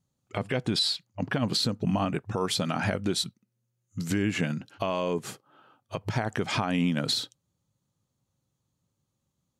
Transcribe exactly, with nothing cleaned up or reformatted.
I've got this, I'm kind of a simple-minded person. I have this vision of a pack of hyenas